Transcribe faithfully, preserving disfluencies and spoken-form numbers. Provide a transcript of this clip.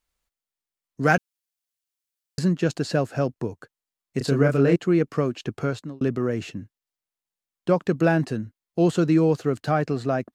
Radical isn't just a self-help book, it's a revelatory approach to personal liberation. Doctor Blanton, also the author of titles like